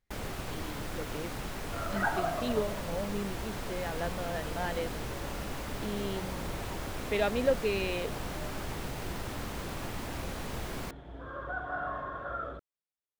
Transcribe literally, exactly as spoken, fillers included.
lo que es instintivo, como vos mismo dijiste, hablando de animales. Y, pero a mí lo que...